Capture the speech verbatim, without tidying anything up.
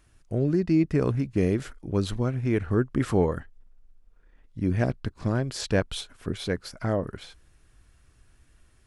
Only detail he gave was what he had heard before. You had to climb steps for six hours.